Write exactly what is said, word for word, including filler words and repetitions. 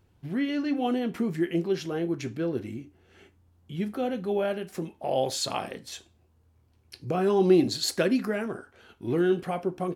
really want to improve your English language ability, you've got to go at it from all sides. By all means, study grammar, learn proper punctuation.